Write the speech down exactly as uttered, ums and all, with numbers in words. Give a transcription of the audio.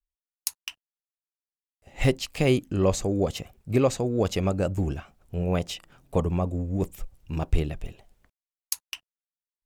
H K loso wuoche. Giloso wuoche mag adhula, ng'wech kod mag wuoth mapile pile.